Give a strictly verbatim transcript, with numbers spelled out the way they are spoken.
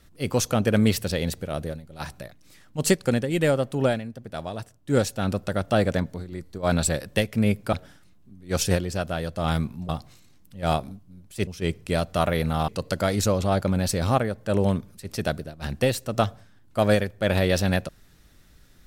ei koskaan tiedä, mistä se inspiraatio niin lähtee. Mutta sitten kun niitä ideoita tulee, niin niitä pitää vaan lähteä työstämään. Totta kai taikatemppuihin liittyy aina se tekniikka, jos siihen lisätään jotain ja sitten musiikkia, tarinaa. Totta kai iso osa aika menee siihen harjoitteluun, sitten sitä pitää vähän testata. Kaverit, perheenjäsenet,